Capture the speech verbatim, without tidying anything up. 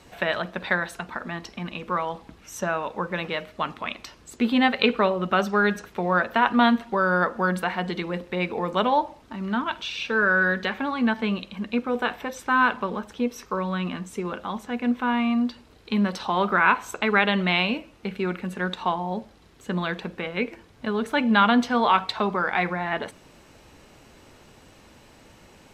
fit, like the Paris apartment in April. So we're gonna give one point. Speaking of April, the buzzwords for that month were words that had to do with big or little. I'm not sure, definitely nothing in April that fits that, but let's keep scrolling and see what else I can find. In the tall grass, I read in May, if you would consider tall similar to big. It looks like not until October I read